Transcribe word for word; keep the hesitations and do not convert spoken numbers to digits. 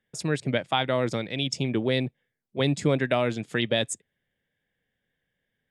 Customers can bet five dollars on any team to win, win two hundred dollars in free bets.